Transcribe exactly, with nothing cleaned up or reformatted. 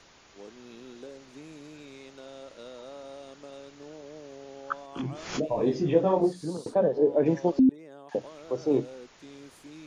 Não, esse dia tava muito frio, mas, cara, a gente conseguiu, tipo assim,